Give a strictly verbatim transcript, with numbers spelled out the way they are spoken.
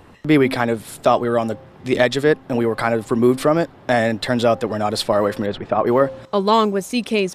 Maybe we kind of thought we were on the, the edge of it and we were kind of removed from it, and it turns out that we're not as far away from it as we thought we were. Along with C K's